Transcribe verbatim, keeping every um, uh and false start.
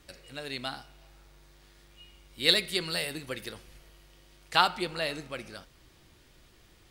என்ன தெரியுமா? இலக்கியம்லாம் எதுக்கு படிக்கிறோம்? காப்பியம்லாம் எதுக்கு படிக்கிறோம்?